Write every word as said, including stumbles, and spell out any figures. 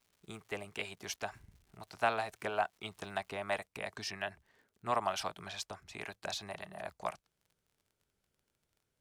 Intelin kehitystä, mutta tällä hetkellä Intel näkee merkkejä kysynnän normalisoitumisesta siirryttäessä neljännelle